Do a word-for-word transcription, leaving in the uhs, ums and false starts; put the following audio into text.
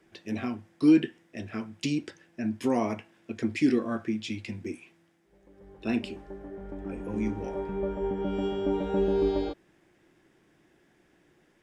in how good and how deep and broad a computer R P G can be. Thank you. I owe you all.